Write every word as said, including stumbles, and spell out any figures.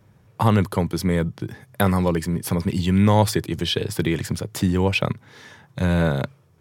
han är kompis med en han var liksom tillsammans med i gymnasiet i och för sig, så det är liksom så här tio år sedan. Eh,